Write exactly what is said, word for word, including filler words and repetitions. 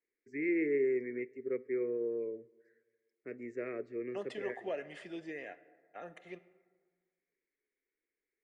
Così mi metti proprio a disagio, non Non ti saprei. preoccupare, mi fido di te, anche che